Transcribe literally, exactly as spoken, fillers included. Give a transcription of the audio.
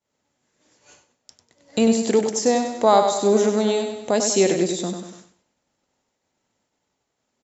инструкция по обслуживанию по сервису